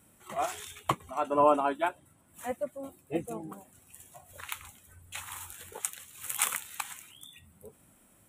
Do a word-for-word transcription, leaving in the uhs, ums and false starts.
Ah, nakadalawa na kayo dyan? Ito po. Ito po.